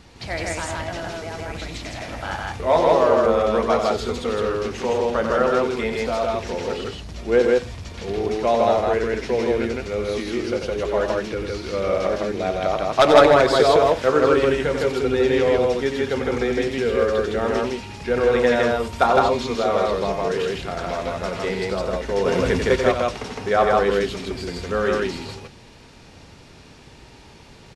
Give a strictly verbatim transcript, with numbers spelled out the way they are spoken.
Terry side of the operation robot. All of our uh, robot systems are controlled primarily with game-style controllers with what we call an operator control unit, an O C U, essentially a hardened uh, laptop. Unlike myself, everybody who comes into the Navy, all the kids who come into the Navy or to the Army, generally have thousands of hours of operation time on a game-style controller and can pick up the operations of things very easily.